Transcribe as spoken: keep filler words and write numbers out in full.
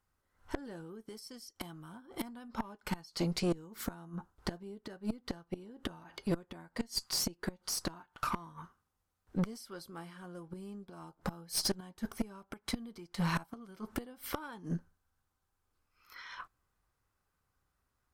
Hello, this is Emma, and I'm podcasting to you from w w w dot your darkest secrets dot com. This was my Halloween blog post, and I took the opportunity to have a little bit of fun.